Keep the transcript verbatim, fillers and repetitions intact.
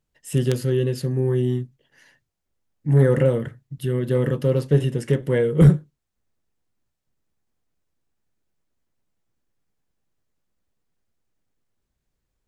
Sí, yo soy en eso muy, muy ahorrador. Yo, yo ahorro todos los pesitos que puedo.